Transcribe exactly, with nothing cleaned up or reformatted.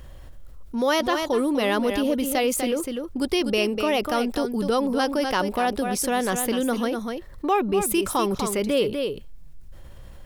মই এটা সৰু মেৰামতিহে বিচাৰিছিলোঁ, গোটেই বেংকৰ একাউণ্টটো উদং হোৱাকৈ কাম কৰাটো বিচৰা নাছিলো নহয়। বৰ বেছি খং উঠিছে দেই।